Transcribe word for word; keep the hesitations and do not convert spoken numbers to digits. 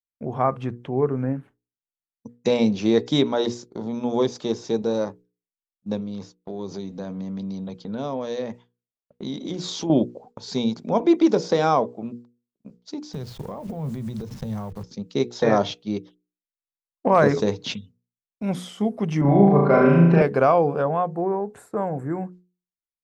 O rabo de touro, né? Entendi aqui, mas eu não vou esquecer da da minha esposa e da minha menina aqui não, é e e suco, assim, uma bebida sem álcool, não sei se é só alguma bebida sem álcool, assim, que que você É. acha que que é Olha, certinho? um suco de uva, cara, integral é uma boa opção, viu?